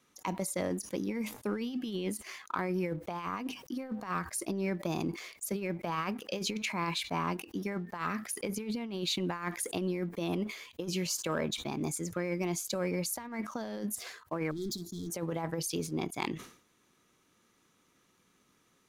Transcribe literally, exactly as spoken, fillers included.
episodes, but your three B's are your bag, your box, and your bin. So your bag is your trash bag, your box is your donation box, and your bin is your storage bin. This is where you're going to store your summer clothes or your winter clothes or whatever season it's in.